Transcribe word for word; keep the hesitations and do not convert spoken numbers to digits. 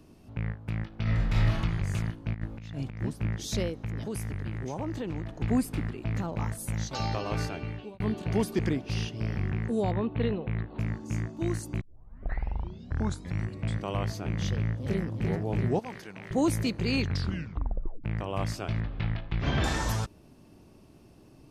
Šetnja. Šetnja. Pusti priču. U ovom trenutku. Pusti priču. Talasanje. Talasanje. U ovom trenutku. Pusti priču. U ovom trenutku. Pusti. Pusti priču. Talasanje. Trenutku. U ovom, u ovom trenutku. Pusti priču. Talasanje.